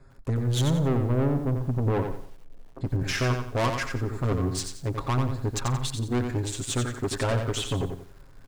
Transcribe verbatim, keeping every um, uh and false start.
They resumed their way into the north, keeping a sharp watch for their foes, and climbed to the tops of the ridges to search the sky for smoke.